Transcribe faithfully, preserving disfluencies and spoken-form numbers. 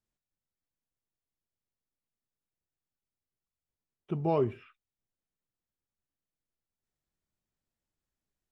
The Boys.